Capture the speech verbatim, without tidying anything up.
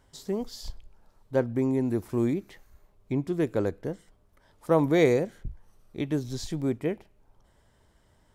things that bring in the fluid into the collector, from where it is distributed